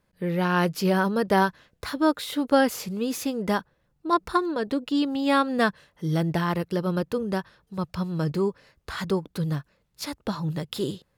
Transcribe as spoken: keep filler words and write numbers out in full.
ꯔꯥꯖ꯭ꯌ ꯑꯃꯗ ꯊꯕꯛ ꯁꯨꯕ ꯁꯤꯟꯃꯤꯁꯤꯡꯗ ꯃꯐꯝ ꯑꯗꯨꯒꯤ ꯃꯤꯌꯥꯝꯅ ꯂꯥꯟꯗꯥꯔꯛꯂꯕ ꯃꯇꯨꯡꯗ ꯃꯐꯝ ꯑꯗꯨ ꯊꯥꯗꯣꯛꯇꯨꯅ ꯆꯠꯄ ꯍꯧꯅꯈꯤ ꯫